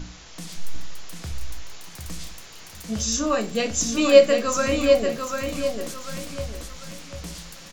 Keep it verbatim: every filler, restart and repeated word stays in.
джой я тебе это говорю это говорю